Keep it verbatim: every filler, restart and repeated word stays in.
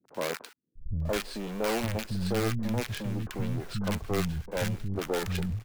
part, I see no necessary connection between discomfort and devotion.